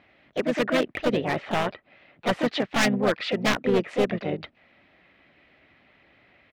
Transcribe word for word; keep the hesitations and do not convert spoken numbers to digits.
It was a great pity, I thought, that such a fine work should not be exhibited.